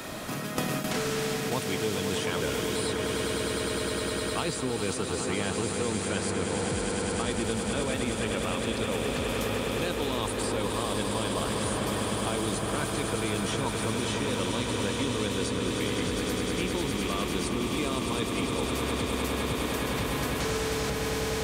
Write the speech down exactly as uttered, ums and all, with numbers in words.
What We Do in the Shadows. I saw this at a Seattle film festival. I didn't know anything about it at all. Never laughed so hard in my life. I was practically in shock from the sheer delight of the humor in this movie. People who love this movie are my people.